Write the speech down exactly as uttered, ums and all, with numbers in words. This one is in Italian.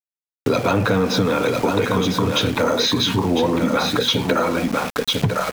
La Banca Nazionale la poté così concentrarsi sul ruolo di banca centrale di banca centrale.